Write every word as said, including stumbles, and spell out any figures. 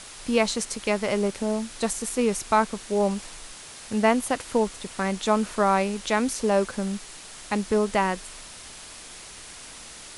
the ashes together a little, just to see a spark of warmth, and then set forth to find John Fry, Jem Slocum, and Bill Dadds.